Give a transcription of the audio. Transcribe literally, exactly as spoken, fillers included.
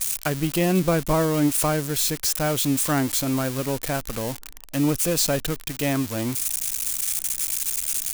I began by borrowing five or six thousand francs on my little capital, and with this I took to gambling.